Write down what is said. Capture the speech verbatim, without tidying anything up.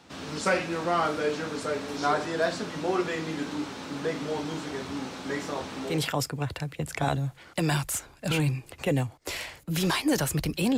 Reciting your rhymes as you're reciting your Nah, yeah, that should be motivating me to do, make more music and do, make something more. Den ich rausgebracht habe jetzt gerade. Im März erschienen, genau. Wie meinen Sie das mit dem Ähnlichen?